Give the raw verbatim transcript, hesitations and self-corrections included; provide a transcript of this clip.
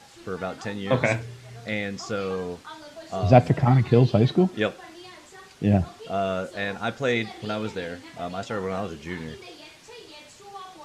for about ten years. Okay. And so... Um, Is that Taconic Hills High School? Yep. Yeah. Uh, and I played when I was there. Um, I started when I was a junior.